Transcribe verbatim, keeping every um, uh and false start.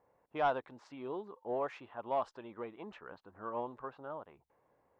She either concealed or she had lost any great interest in her own personality.